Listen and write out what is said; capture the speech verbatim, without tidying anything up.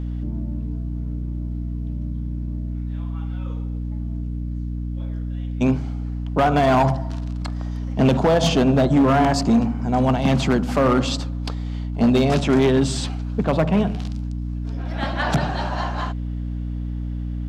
Right now, and the question that you were asking, and I want to answer it first, and the answer is because I can.